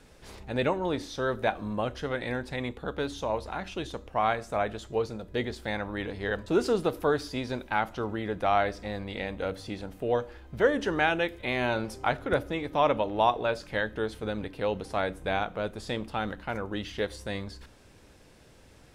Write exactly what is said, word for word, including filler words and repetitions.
and they don't really serve that much of an entertaining purpose, so I was actually surprised that I just wasn't the biggest fan of Rita here. So this is the first season after Rita dies in the end of season four. Very dramatic, and I could have think, thought of a lot less characters for them to kill besides that, but at the same time it kind of reshifts things.